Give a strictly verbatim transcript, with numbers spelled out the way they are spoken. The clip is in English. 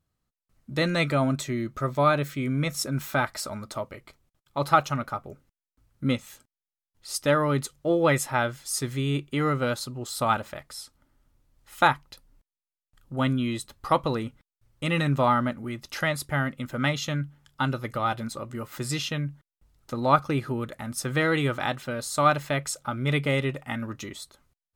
Then they're going to provide a few myths and facts on the topic. I'll touch on a couple. Myth. Steroids always have severe irreversible side effects. Fact. When used properly, in an environment with transparent information under the guidance of your physician, the likelihood and severity of adverse side effects are mitigated and reduced.